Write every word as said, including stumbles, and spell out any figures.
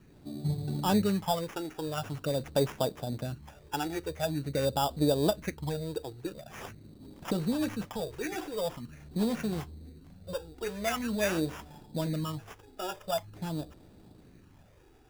I'm Jim Collinson from NASA's Goddard Space Flight Center, and I'm here to tell you today about the electric wind of Venus. So Venus is cool. Venus is awesome. Venus is, in many ways, one of the most Earth-like planets